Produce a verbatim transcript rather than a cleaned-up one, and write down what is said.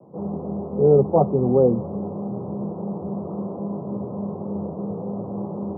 Get the fucking way.